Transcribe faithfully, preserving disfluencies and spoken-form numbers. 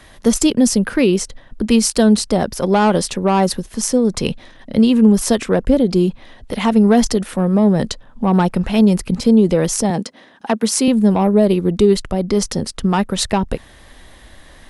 The steepness increased, but these stone steps allowed us to rise with facility, and even with such rapidity that, having rested for a moment while my companions continued their ascent, I perceived them already reduced by distance to microscopic.